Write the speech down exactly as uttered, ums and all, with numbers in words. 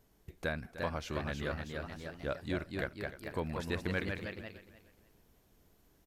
erittäin pahasuinen ja, ja jyrkkä kommunisti. Ehkä merkitty.